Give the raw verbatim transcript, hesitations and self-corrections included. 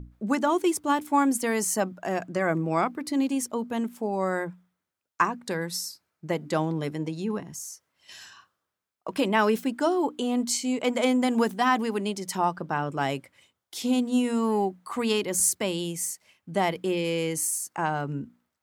With all these platforms, there is a, uh, there are more opportunities open for actors that don't live in the U S. Okay, now if we go into, and, and then with that, we would need to talk about, like, can you create a space that is um,